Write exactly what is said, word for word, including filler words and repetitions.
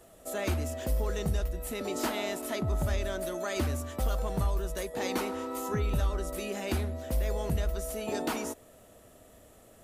Say this, pulling up the Timmy Chance, tape of fate under Ravens. Club promoters, they pay me, freeloaders be hating. They won't never see a piece.